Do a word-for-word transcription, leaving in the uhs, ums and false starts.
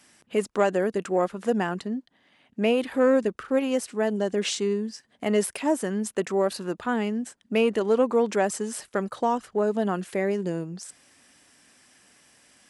His brother, the dwarf of the mountain, made her the prettiest red leather shoes, and his cousins, the dwarfs of the pines, made the little girl dresses from cloth woven on fairy looms.